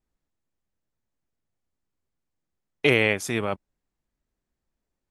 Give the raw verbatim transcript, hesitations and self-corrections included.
Eh, sí, va.